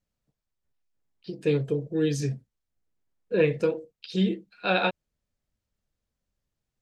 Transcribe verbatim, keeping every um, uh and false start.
Que tem o Tom Cruise. É, então, que